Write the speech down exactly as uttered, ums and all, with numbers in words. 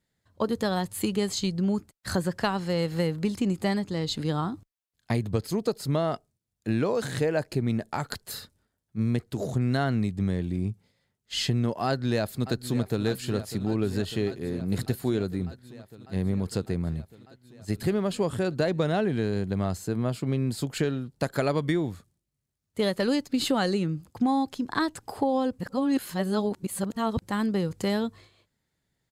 עוד יותר להציג איזושהי דמות חזקה ו- ובלתי ניתנת לשבירה. ההתבצרות עצמה לא החלה כמין אקט מתוכנן, נדמה לי, שנועד להפנות את תשומת הלב של הציבור לזה שנחטפו ילדים ממוצא תימני. זה התחיל ממשהו אחר די בנאלי למעשה, משהו מין סוג של תקלה בביוב. תראה, תלוי את מי שואלים, כמו כמעט כל פקולי פזרו בסבתר אותן ביותר,